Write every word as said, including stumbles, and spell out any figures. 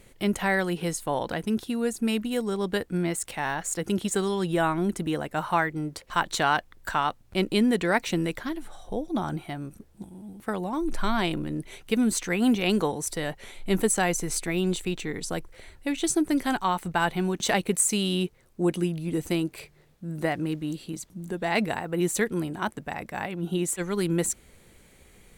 entirely his fault. I think he was maybe a little bit miscast. I think he's a little young to be like a hardened hotshot cop. And in The Direction, they kind of hold on him for a long time and give him strange angles to emphasize his strange features. Like, there's just something kind of off about him, which I could see would lead you to think that maybe he's the bad guy, but he's certainly not the bad guy. I mean, he's a really mis...